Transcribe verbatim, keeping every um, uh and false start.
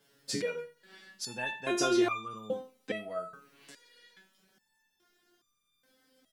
together. So that, that tells you how little they were.